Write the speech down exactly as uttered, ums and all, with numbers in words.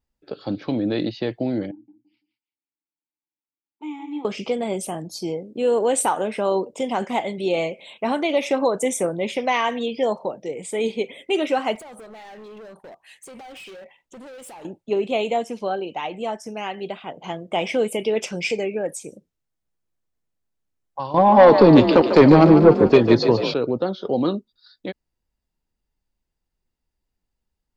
很出名的一些公园。迈阿密我是真的很想去，因为我小的时候经常看 N B A，然后那个时候我最喜欢的是迈阿密热火队，所以那个时候还叫做迈阿密热火，所以当时就特别想有一天一定要去佛罗里达，一定要去迈阿密的海滩，感受一下这个城市的热情。哦，对，你看，对，迈阿密热火队，没错，是我当时我们